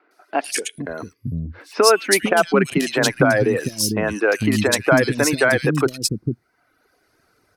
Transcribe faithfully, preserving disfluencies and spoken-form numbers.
That's good. Yeah. So let's recap what a ketogenic diet is. And uh, ketogenic diet is any diet that puts